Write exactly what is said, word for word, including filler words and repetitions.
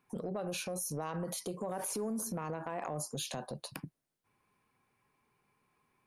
Das Obergeschoss war mit Dekorationsmalerei ausgestattet.